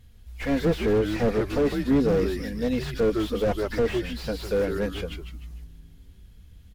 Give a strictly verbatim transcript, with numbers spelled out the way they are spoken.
Transistors have replaced relays in many scopes of application since their invention.